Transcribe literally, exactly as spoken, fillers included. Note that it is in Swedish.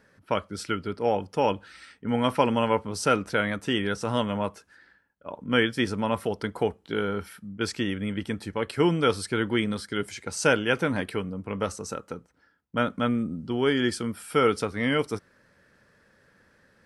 faktiskt sluter ett avtal. I många fall om man har varit på säljträningar tidigare så handlar det om att ja, möjligtvis att man har fått en kort eh, beskrivning vilken typ av kund det är, så ska du gå in och ska du försöka sälja till den här kunden på det bästa sättet. Men, men då är ju liksom förutsättningen ju ofta